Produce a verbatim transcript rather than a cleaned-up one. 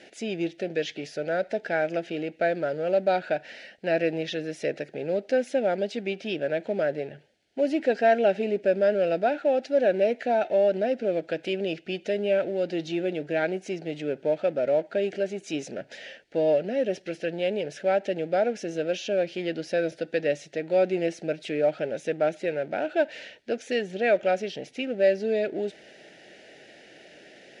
C virtemberških sonata Karla Filipa Emanuela Baha. Narednih šezdesetak minuta sa vama će biti Ivana Komadina. Muzika Karla Filipa Emanuela Baha otvara neka od najprovokativnijih pitanja u određivanju granice između epoha baroka i klasicizma. Po najrasprostranjenijem shvatanju, barok se završava hiljadu sedamsto pedesete. godine smrću Johana Sebastijana Baha, dok se zreo klasični stil vezuje uz